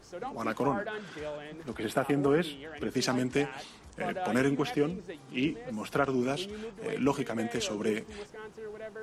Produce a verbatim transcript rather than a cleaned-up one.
WannaCoron. Lo que se está haciendo es precisamente eh, poner en cuestión y mostrar dudas, eh, lógicamente, sobre